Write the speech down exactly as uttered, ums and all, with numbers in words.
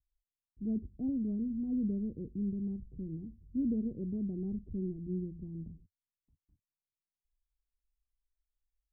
Got Elgon, mayudore e Imbo mar Kenya, yudore e border mar Kenya gi Uganda.